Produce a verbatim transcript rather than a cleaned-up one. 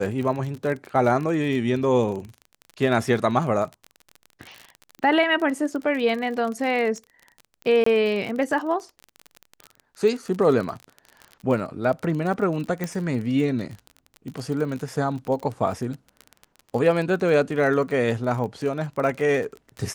y vamos intercalando y viendo quién acierta más, ¿verdad? Dale, me parece súper bien. Entonces, eh, ¿empezás vos? Sí, sin problema. Bueno, la primera pregunta que se me viene, y posiblemente sea un poco fácil, obviamente te voy a tirar lo que es las opciones para que te